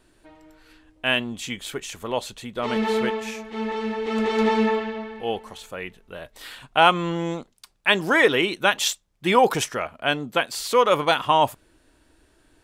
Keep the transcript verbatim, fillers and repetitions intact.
And you switch to velocity, dynamic switch, or crossfade there. Um, and really, that's the orchestra, and that's sort of about half.